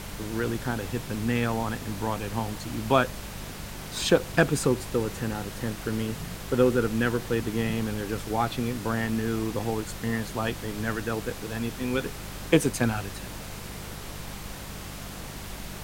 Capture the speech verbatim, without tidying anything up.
really kind of hit the nail on it and brought it home to you. But episode's still a ten out of ten for me. For those that have never played the game and they're just watching it brand new, the whole experience, like they've never dealt it with anything with it, it's a ten out of ten.